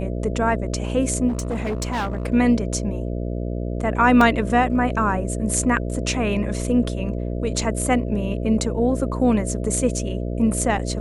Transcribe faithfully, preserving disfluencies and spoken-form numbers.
the driver to hasten to the hotel recommended to me, that I might avert my eyes and snap the train of thinking which had sent me into all the corners of the city in search of